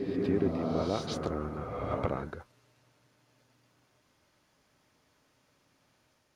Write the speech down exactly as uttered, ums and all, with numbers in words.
Sentiero di Malá Strana a Praga.